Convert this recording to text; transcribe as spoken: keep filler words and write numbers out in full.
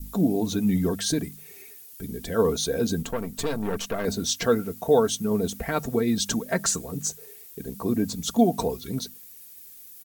schools in New York City. Pignataro says in twenty ten, the Archdiocese charted a course known as Pathways to Excellence. It included some school closings.